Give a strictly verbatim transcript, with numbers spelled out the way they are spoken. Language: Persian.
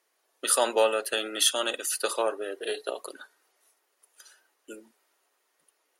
میخوام بالاترین نشان افتخار بهت اهدا کنم.